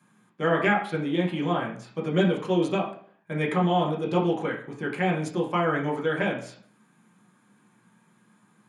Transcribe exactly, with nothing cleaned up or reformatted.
There are gaps in the Yankee lines, but the men have closed up, and they come on at the double quick with their cannons still firing over their heads.